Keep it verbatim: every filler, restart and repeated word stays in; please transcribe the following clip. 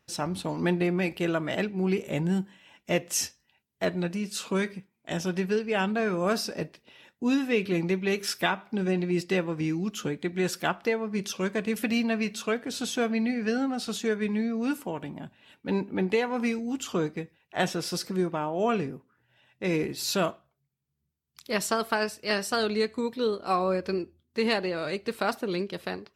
Samsung, men det med, gælder med alt muligt andet, at, at når de er trygge, altså det ved vi andre jo også, at udviklingen, det bliver ikke skabt nødvendigvis der, hvor vi er utrygge, det bliver skabt der, hvor vi er trygge, og det er fordi, når vi er trygge, så søger vi nye viden, og så søger vi nye udfordringer, men, men der, hvor vi er utrygge, altså så skal vi jo bare overleve, øh, så jeg sad faktisk, jeg sad jo lige og googlede, og den, det her det er jo ikke det første link, jeg fandt.